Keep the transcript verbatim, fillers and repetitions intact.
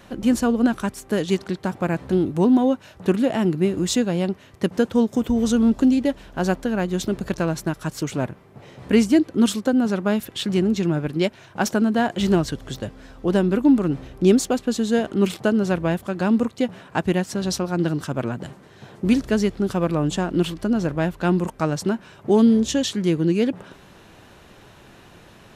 денсаулығына қатысты жеткілікті ақпараттың болмауы түрлі әңгіме, өсек аяң, тіпті толқу туғызуы мүмкін дейді Азаттық радиосының пікірталасына қатысушылар. Президент Нұрсұлтан Назарбаев шілденің жиырма бірінде Астанада жиналыс өткізді. Одан бір күн бұрын неміс баспасөзі Нұрсұлтан Назарбаевқа Гамбургте операция жасалғандығын хабарлады. Билд газетінің хабарлауынша Нұрсұлтан Назарбаев Гамбург қаласына оныншы шілде күні келіп,